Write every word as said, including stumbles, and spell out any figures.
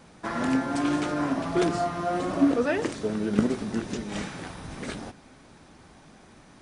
Prins. Wat zei je? Zijn jullie moeder te buurt?